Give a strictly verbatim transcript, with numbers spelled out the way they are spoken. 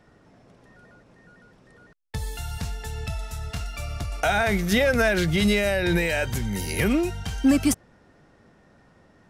А где наш гениальный админ? Напис...